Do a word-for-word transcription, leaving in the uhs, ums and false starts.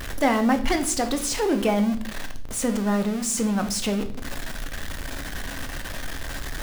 There, my pen stubbed its toe again, said the rider, sitting up straight.